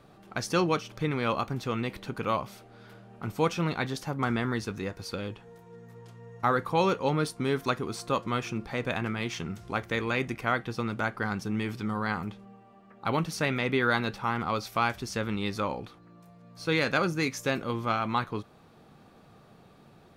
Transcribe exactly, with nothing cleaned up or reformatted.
I still watched Pinwheel up until Nick took it off. Unfortunately, I just have my memories of the episode. I recall it almost moved like it was stop-motion paper animation, like they laid the characters on the backgrounds and moved them around. I want to say maybe around the time I was five to seven years old. So yeah, that was the extent of uh, Michael's...